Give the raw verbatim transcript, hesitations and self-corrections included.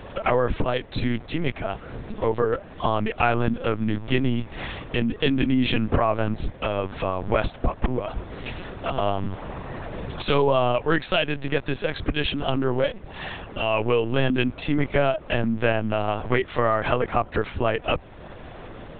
our flight to Timika over on the island of New Guinea in the Indonesian province of uh, West Papua. Um, so uh, we're excited to get this expedition underway. Uh, we'll land in Timika and then uh, wait for our helicopter flight up